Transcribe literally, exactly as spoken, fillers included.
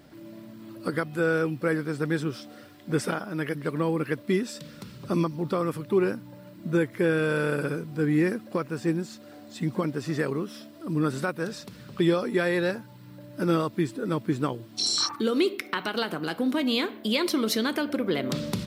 Al cap d'un parell o tres de mesos d'estar en aquest lloc nou, en aquest pis, em van portar una factura de que devia quatre-cents cinquanta-sis euros, amb unes dates que jo ja era en el pis, en el pis nou. L'O M I C ha parlat amb la companyia i han solucionat el problema.